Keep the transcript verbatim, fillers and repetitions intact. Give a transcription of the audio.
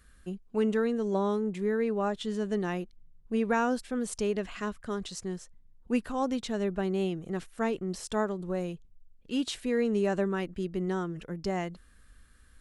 when during the long, dreary watches of the night we roused from a state of half-consciousness, we called each other by name in a frightened, startled way, each fearing the other might be benumbed or dead.